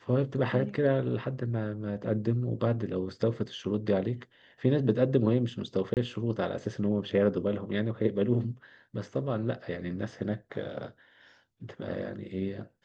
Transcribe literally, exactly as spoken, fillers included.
فهي بتبقى حاجات مم. كده لحد ما ما تقدم، وبعد لو استوفت الشروط دي عليك. في ناس بتقدم وهي مش مستوفية الشروط على أساس إن هم مش هياخدوا بالهم يعني وهيقبلوهم. بس طبعا لأ، يعني الناس هناك آه، بتبقى يعني إيه،